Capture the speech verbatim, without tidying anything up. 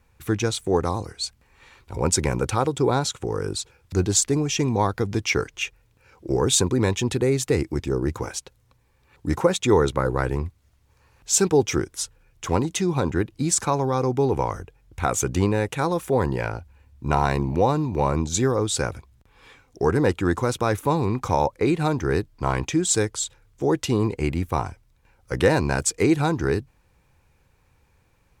for just four dollars. Now, once again, the title to ask for is The Distinguishing Mark of the Church, or simply mention today's date with your request. Request yours by writing Simple Truths, twenty-two hundred East Colorado Boulevard, Pasadena, California, nine one one zero seven. Or to make your request by phone, call eight hundred, nine two six, one four eight five. Again, that's eight hundred